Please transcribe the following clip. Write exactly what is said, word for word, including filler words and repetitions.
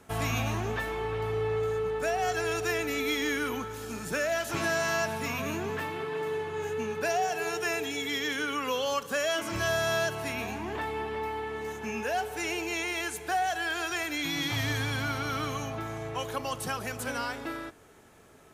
Tell him tonight.